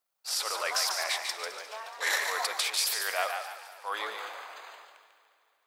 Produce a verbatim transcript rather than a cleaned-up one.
Sort of like smash into it, wait for it to just figure it out for you.